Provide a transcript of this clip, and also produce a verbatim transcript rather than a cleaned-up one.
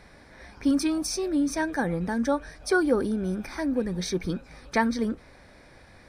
平均七名香港人当中就有一名看过那个视频。张智霖